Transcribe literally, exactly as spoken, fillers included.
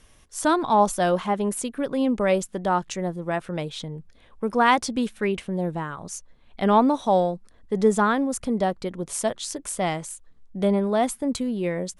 Some also, having secretly embraced the doctrine of the Reformation, were glad to be freed from their vows, and on the whole, the design was conducted with such success that in less than two years